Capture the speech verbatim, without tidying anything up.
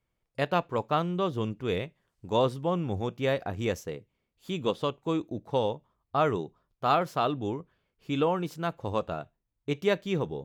এটা প্ৰকাণ্ড জন্তুৱে গছ-বন মহতিয়াই আহি আছে সি গছতকৈ ওখ আৰু তাৰ ছালবোৰ শিলৰ নিচিনা খহটা এতিয়া কি হব